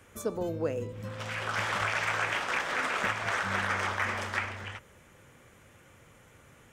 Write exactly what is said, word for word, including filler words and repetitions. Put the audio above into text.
possible way.